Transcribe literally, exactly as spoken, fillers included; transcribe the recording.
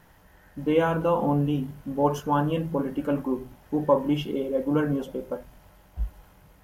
They are the only Botswanian political group who publish a regular newspaper.